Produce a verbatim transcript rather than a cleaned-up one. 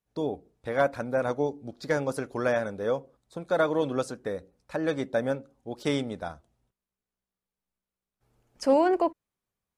또 배가 단단하고 묵직한 것을 골라야 하는데요. 손가락으로 눌렀을 때 탄력이 있다면 오케이입니다. 좋은 곡